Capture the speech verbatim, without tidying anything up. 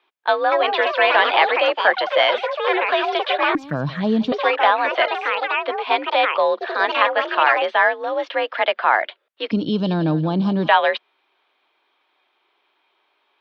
A low interest rate on everyday purchases and a place to transfer high interest rate balances. The PenFed Gold contactless card is our lowest rate credit card. You can even earn a one hundred dollars